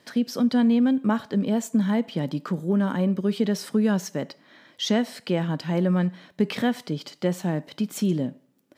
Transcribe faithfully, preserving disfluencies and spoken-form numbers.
Betriebsunternehmen macht im ersten Halbjahr die Corona-Einbrüche des Frühjahrs wett. Chef Gerhard Heilemann bekräftigt deshalb die Ziele.